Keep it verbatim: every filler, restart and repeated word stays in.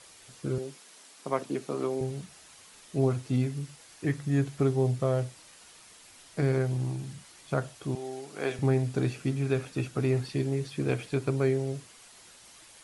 Eh, Estava aqui a fazer um, um artigo. Eu queria te perguntar, ehm, já que tu és mãe de três filhos, deves ter experiência nisso e deves ter também um,